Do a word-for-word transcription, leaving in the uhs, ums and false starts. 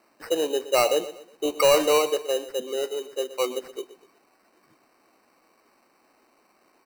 in his garden, he called over the fence and made himself understood.